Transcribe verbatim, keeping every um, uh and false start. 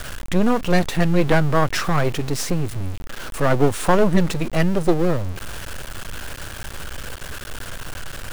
Do not let Henry Dunbar try to deceive me, for I will follow him to the end of the world.